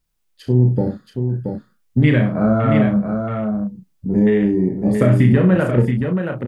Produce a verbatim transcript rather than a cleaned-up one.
Chuta, chuta. Mira, Ah, mira, ah, de, o sea, si yo de, me o la sea, pregunto,